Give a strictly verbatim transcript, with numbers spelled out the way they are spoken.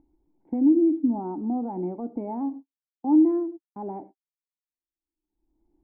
Feminismoa modan egotea, ona ala